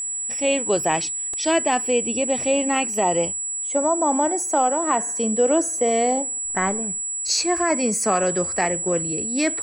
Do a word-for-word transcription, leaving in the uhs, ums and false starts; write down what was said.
خیر گذشت. شاید دفعه دیگه به خیر نگذره. شما مامان سارا هستین درسته؟ بله. چقدر این سارا دختر گلیه. یه